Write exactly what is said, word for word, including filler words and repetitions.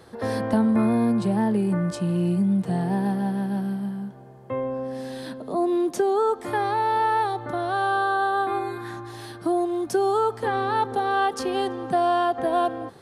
tak menjalin cinta. Untuk apa, untuk apa cinta dan